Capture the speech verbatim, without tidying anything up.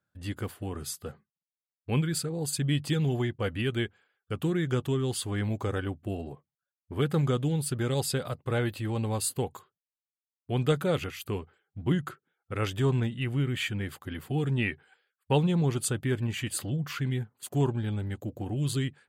Дика Фореста. Он рисовал себе те новые победы, которые готовил своему королю Полу. В этом году он собирался отправить его на восток. Он докажет, что бык, рожденный и выращенный в Калифорнии, вполне может соперничать с лучшими, вскормленными кукурузой,